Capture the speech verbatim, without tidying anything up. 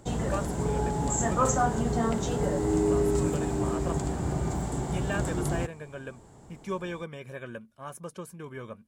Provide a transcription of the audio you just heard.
എല്ലാ വ്യവസായ രംഗങ്ങളിലും നിത്യോപയോഗ മേഖലകളിലും ആസ്ബസ്റ്റോസിന്റെ ഉപയോഗം